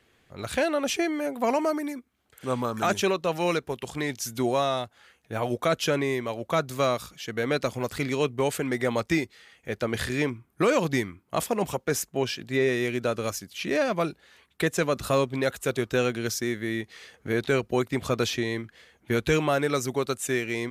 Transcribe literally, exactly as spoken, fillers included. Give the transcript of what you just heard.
לכן אנשים כבר לא מאמינים. לא מאמינים. עד שלא תבוא לפה תוכנית סדורה, ארוכת שנים, ארוכת טווח, שבאמת אנחנו נתחיל לראות באופן מגמתי את המחירים לא יורדים. אף אחד לא מחפש פה שתהיה ירידה דרסית. שיהיה, אבל קצב התחלות בנייה קצת יותר אגרסיבי, ויותר פרויקטים חדשים, ויותר מענה לזוגות הצעירים,